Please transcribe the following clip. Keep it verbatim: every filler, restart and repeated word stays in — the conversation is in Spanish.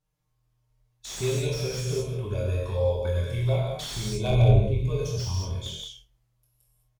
siendo su estructura de cooperativa similar al tipo de sus amores.